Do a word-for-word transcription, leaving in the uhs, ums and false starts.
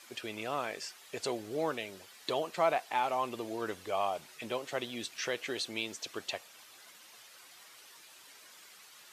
between the eyes. It's a warning. Don't try to add on to the word of God, and don't try to use treacherous means to protect